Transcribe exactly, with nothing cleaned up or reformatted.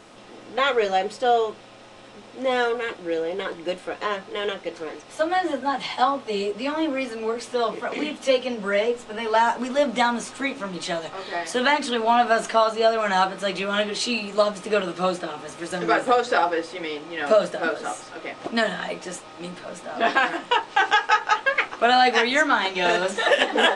Not really. I'm still... No, not really. Not good friends. Uh, no, not good friends. Sometimes it's not healthy. The only reason we're still friends... We've taken breaks, but they la we live down the street from each other. Okay. So eventually one of us calls the other one up. It's like, do you want to go... She loves to go to the post office for some reason. About post office, you mean, you know... Post office. Post office. Okay. No, no, I just mean post office. But I like where your mind goes.